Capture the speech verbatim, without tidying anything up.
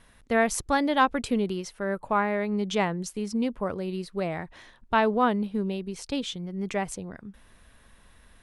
There are splendid opportunities for acquiring the gems these Newport ladies wear by one who may be stationed in the dressing room.